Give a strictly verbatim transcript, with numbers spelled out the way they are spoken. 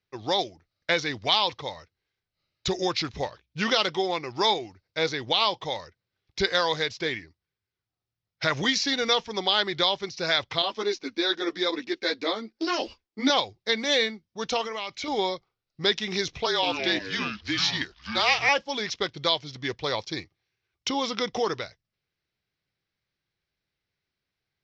the road as a wild card to Orchard Park. You got to go on the road as a wild card to Arrowhead Stadium. Have we seen enough from the Miami Dolphins to have confidence that they're going to be able to get that done? No. No. And then we're talking about Tua making his playoff debut this year. Now, I, I fully expect the Dolphins to be a playoff team. Tua's a good quarterback.